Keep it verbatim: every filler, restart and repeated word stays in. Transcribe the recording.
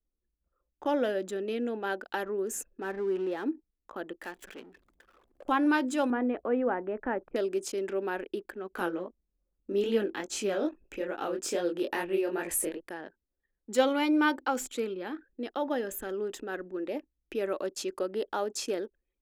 koloyo joneno mag arus mar William kod Catherine. Kwan mar joma ne oywage kaachiel gi chenro mar ik nokalo milion achiel piero auchiel gi ariyo mar sirkal. Jolweny mag Australia ne ogoyo salut mar bunde piero ochiko gi auchiel